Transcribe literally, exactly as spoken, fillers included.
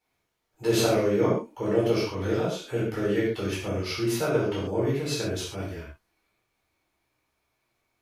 Desarrolló, con otros colegas, el proyecto Hispano-Suiza de automóviles en España.